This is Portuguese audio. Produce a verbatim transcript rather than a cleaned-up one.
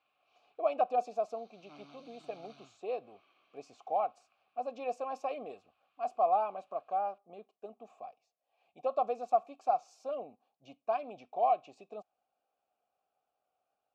Eu ainda tenho a sensação de que tudo isso é muito cedo para esses cortes, mas a direção é essa aí mesmo. Mais para lá, mais para cá, meio que tanto faz. Então talvez essa fixação de timing de corte se transforme